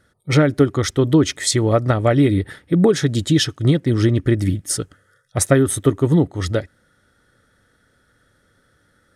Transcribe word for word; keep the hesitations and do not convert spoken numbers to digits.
Жаль только, что дочка всего одна, Валерия, и больше детишек нет и уже не предвидится. Остается только внуков ждать.